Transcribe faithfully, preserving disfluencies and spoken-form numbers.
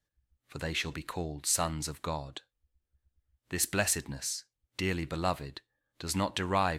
for they shall be called sons of God. This blessedness, dearly beloved, does not derive